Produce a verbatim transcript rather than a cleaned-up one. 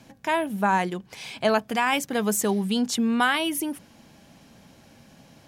Carvalho. Ela traz para você, ouvinte, mais informações